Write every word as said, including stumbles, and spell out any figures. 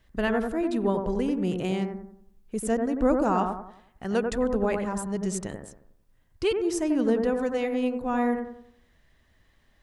But I'm afraid you won't believe me, and—" He suddenly broke off and looked toward the White House in the distance. "Didn't you say you lived over there?" he inquired.